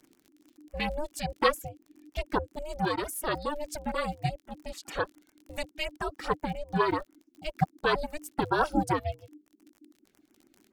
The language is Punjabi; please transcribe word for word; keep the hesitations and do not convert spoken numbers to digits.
ਮੈਨੂੰ ਚਿੰਤਾ ਸੀ ਕਿ ਕੰਪਨੀ ਦੁਆਰਾ ਸਾਲਾਂ ਵਿੱਚ ਬਣਾਈ ਗਈ ਪ੍ਰਤਿਸ਼ਠਾ ਵਿੱਤੀ ਧੋਖਾਧੜੀ ਦੁਆਰਾ ਇੱਕ ਪਲ ਵਿੱਚ ਤਬਾਹ ਹੋ ਜਾਵੇਗੀ।